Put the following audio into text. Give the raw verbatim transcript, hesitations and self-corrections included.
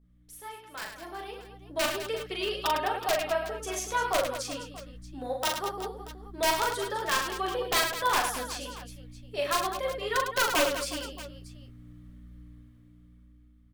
Side ମାଧ୍ୟମରେ ବହିଟି pre order କରିବାକୁ ଚେଷ୍ଟା କରୁଛି। ମୋ ପାଖକୁ ମହଜୁଦ ନାହିଁ ବୋଲି ଡାକ ଆସୁଛି। ଏହା ମୋତେ ବିରକ୍ତ କରୁଛି।